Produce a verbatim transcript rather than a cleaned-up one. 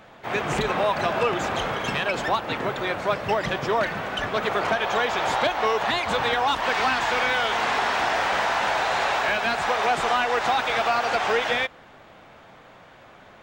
Didn't see the ball come loose. And as Watley quickly in front court to Jordan. Looking for penetration. Spin move. Hangs in the air off the glass and in. And that's what Wes and I were talking about in the pregame.